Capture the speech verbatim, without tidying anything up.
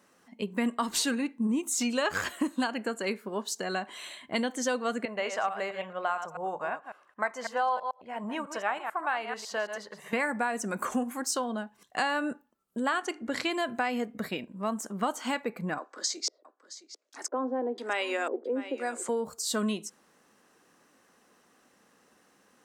Ik ben absoluut niet zielig. Laat ik dat even vooropstellen. En dat is ook wat ik in deze aflevering wil laten horen. Maar het is wel ja, nieuw terrein voor mij. Dus uh, het is ver buiten mijn comfortzone. Um, laat ik beginnen bij het begin. Want wat heb ik nou precies? precies? Het kan zijn dat je mij uh, op Instagram volgt, zo niet.